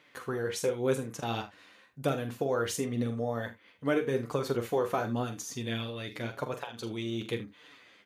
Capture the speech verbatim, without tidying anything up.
career. So it wasn't uh, done in four, see me no more. It might have been closer to four or five months, you know, like a couple of times a week. And